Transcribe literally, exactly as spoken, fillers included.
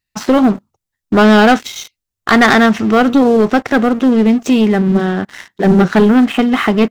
عصرهم، ما نعرفش. أنا أنا ف برضه فاكرة برضه يا بنتي لمّا لمّا خلّونا نحل حاجات